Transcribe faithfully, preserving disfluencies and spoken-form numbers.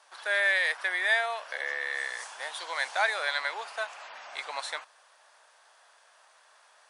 Este, este video, eh, dejen su comentario, denle me gusta y como siempre